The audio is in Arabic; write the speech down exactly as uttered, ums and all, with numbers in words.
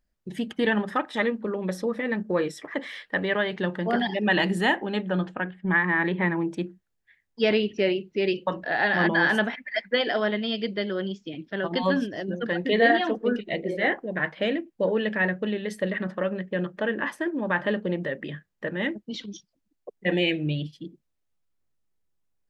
في كتير انا ما اتفرجتش عليهم كلهم، بس هو فعلا كويس. روح. طب ايه رايك لو كان كده وانا نجمع الاجزاء ونبدا نتفرج معاها عليها انا وانتي؟ يا ريت يا ريت يا ريت، طب انا انا انا خلاص. بحب الاجزاء الاولانيه جدا لونيس يعني، فلو كده خلاص ن- لو كان نظبط كده الدنيا اشوف لك ونقول. الاجزاء وابعتها لك واقول لك على كل الليسته اللي احنا اتفرجنا فيها، نختار الاحسن وابعتها لك ونبدا بيها. تمام. مفيش مشكله. تمام ماشي.